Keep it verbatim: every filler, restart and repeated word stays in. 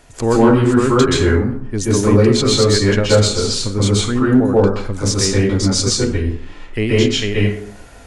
Thornton referred to is the late Associate Justice of the Supreme Court of the State of Mississippi, H.